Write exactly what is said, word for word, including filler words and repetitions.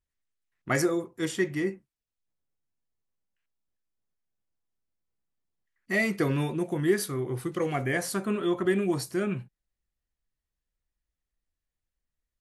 Mas eu, eu cheguei. É, então, no, no começo eu eu fui para uma dessas, só que eu, não- eu acabei não gostando.